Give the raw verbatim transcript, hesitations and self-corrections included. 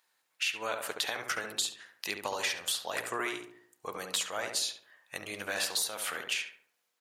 She worked for temperance, the abolition of slavery, women's rights, and universal suffrage.